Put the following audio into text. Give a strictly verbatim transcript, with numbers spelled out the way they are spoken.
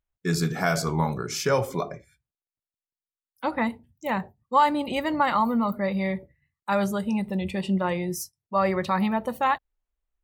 is it has a longer shelf life. Okay, yeah. Well, I mean, even my almond milk right here, I was looking at the nutrition values while you were talking about the fat.